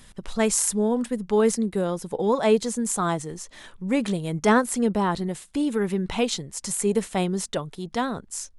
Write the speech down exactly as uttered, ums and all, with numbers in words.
The place swarmed with boys and girls of all ages and sizes, wriggling and dancing about in a fever of impatience to see the famous donkey dance.